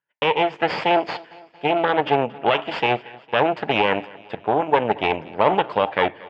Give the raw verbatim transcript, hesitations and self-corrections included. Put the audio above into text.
It is the Saints game managing, like you say, down to the end, to go and win the game, run the clock out,